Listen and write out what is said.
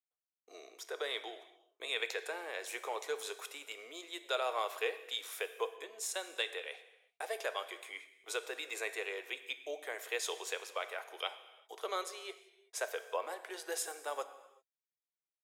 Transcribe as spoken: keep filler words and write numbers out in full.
Hmm, c'était bien beau. Mais avec le temps, ce vieux compte-là vous a coûté des milliers de dollars en frais, puis vous ne faites pas une scène d'intérêt. Avec la Banque Q, vous obtenez des intérêts élevés et aucun frais sur vos services bancaires courants. Autrement dit, ça fait pas mal plus de scènes dans votre